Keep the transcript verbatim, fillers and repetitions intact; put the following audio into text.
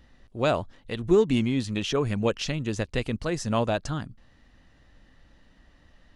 Well, it will be amusing to show him what changes have taken place in all that time.